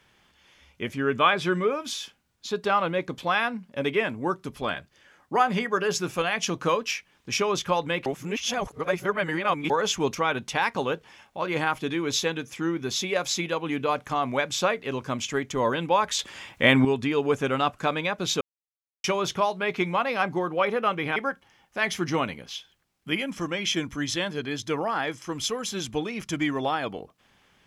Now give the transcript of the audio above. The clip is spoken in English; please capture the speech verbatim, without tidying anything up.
If your advisor moves, sit down and make a plan, and again, work the plan. Ron Hebert is the financial coach. The show is called Make Morris will try to tackle it. All you have to do is send it through the C F C W dot com website. It'll come straight to our inbox, and we'll deal with it in an upcoming episode. The show is called Making Money. I'm Gord Whitehead on behalf of Hebert. Thanks for joining us. The information presented is derived from sources believed to be reliable.